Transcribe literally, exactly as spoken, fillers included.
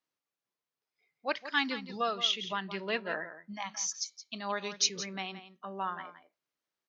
What kind of blow should one deliver next in order to remain alive?